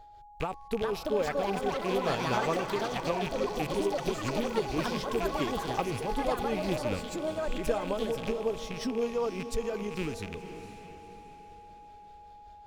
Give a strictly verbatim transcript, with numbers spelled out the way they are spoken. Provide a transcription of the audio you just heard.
প্রাপ্তবয়স্ক অ্যাকাউন্টের তুলনায় নাবালকের অ্যাকাউন্টে উপলব্ধ বিভিন্ন বৈশিষ্ট্য দেখে আমি হতবাক হয়ে গিয়েছিলাম। এটা আমার মধ্যে আবার শিশু হয়ে যাওয়ার ইচ্ছে জাগিয়ে তুলেছিল।